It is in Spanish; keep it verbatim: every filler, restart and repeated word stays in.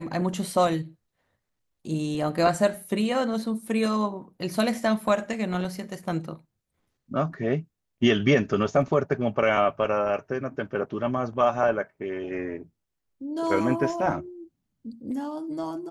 hay mucho sol. Y aunque va a ser frío, no es un frío, el sol es tan fuerte que no lo sientes tanto. Ok. Y el viento no es tan fuerte como para, para darte una temperatura más baja de la que realmente No, está. no, no, no,